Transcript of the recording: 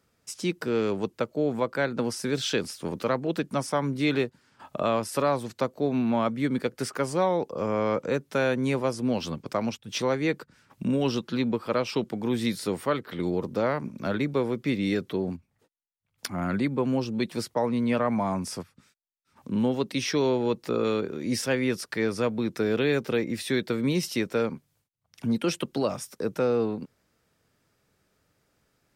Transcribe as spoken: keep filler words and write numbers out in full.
достиг вот такого вокального совершенства. Вот работать на самом деле сразу в таком объеме, как ты сказал, это невозможно, потому что человек может либо хорошо погрузиться в фольклор, да, либо в оперетту, либо, может быть, в исполнении романсов. Но вот еще вот и советское забытое ретро, и все это вместе, это не то что пласт, это